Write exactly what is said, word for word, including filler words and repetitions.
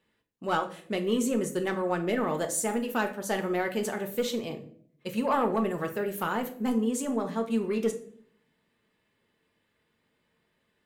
Well, magnesium is the number one mineral that seventy-five percent of Americans are deficient in. If you are a woman over thirty-five, magnesium will help you redesign